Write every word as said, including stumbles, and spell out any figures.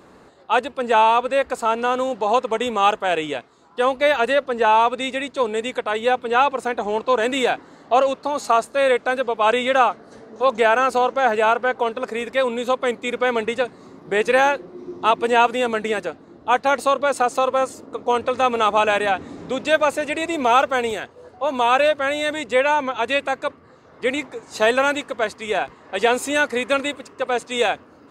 ਅੱਜ ਪੰਜਾਬ ਦੇ ਕਿਸਾਨਾਂ ਨੂੰ ਬਹੁਤ ਵੱਡੀ ਮਾਰ ਪੈ ਰਹੀ ਹੈ, ਕਿਉਂਕਿ ਅਜੇ ਪੰਜਾਬ ਦੀ ਜਿਹੜੀ ਝੋਨੇ ਦੀ ਕਟਾਈ ਆ ਪੰਜਾਹ परसेंट ਹੋਣ ਤੋਂ ਰਹਿੰਦੀ ਹੈ और उत्थों सस्ते रेटां 'च व्यापारी जिहड़ा वो ग्यारह सौ रुपए हज़ार रुपए कुंटल खरीद के उन्नीस सौ पैंती रुपए मंडी च बेच रहा आ पंजाब दीआं मंडियां च अठ अठ सौ रुपए सत्त सौ रुपए कुंटल का मुनाफा लै रहा। दूजे पासे जिहड़ी इहदी मार पैनी है वो मार ये पैनी है भी जिहड़ा अजे तक जिहड़ी शैलरां दी कैपेसिटी है एजेंसियां खरीदण दी कैपेसिटी है